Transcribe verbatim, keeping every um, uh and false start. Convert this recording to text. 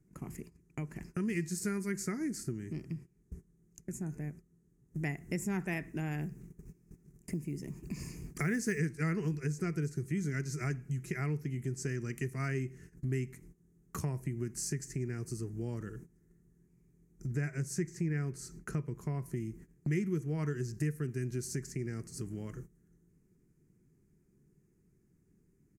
coffee. Okay. I mean, it just sounds like science to me. Mm-mm. It's not that bad. It's not that uh, confusing. I didn't say it, I don't. It's not that it's confusing. I just I you can't. I don't think you can say like if I make coffee with sixteen ounces of water, that a sixteen ounce cup of coffee made with water is different than just sixteen ounces of water.